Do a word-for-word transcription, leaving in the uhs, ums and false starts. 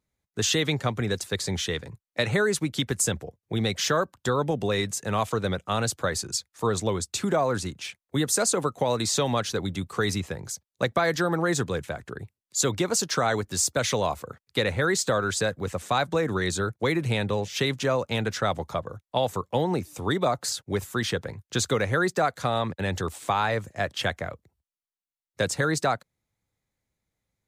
the shaving company that's fixing shaving. At Harry's, we keep it simple. We make sharp, durable blades and offer them at honest prices for as low as two dollars each. We obsess over quality so much that we do crazy things, like buy a German razor blade factory. So give us a try with this special offer. Get a Harry's starter set with a five-blade razor, weighted handle, shave gel, and a travel cover. All for only three bucks with free shipping. Just go to harrys dot com and enter five at checkout. That's harrys dot com.